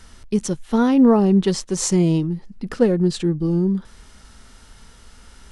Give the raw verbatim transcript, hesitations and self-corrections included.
"It's a fine rhyme just the same," declared Mister Bloom.